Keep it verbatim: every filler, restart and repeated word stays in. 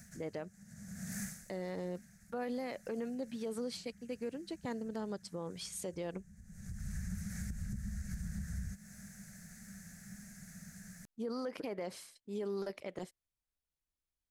derim. Ee, böyle önümde bir yazılı şekilde görünce kendimi daha motive olmuş hissediyorum. Yıllık hedef, yıllık hedef.